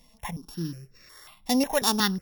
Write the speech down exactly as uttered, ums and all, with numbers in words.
ทันทีทั้งนี้คุณอนันต์